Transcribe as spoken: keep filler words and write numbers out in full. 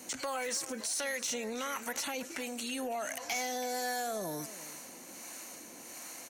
Bar is for searching, not for typing U R Ls.